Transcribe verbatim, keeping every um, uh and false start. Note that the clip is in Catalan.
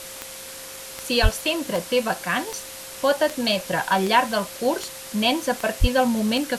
Si el centre té vacants, pot admetre al llarg del curs nens a partir del moment que